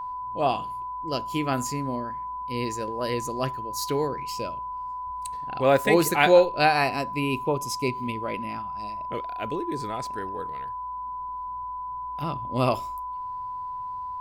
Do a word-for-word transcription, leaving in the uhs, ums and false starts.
Well, look, Kevon Seymour is a is a likable story. So, uh, well, I think what was the I, quote? Uh, uh, the quote's escaping me right now. Uh, I believe he's an Osprey Award winner. Oh well.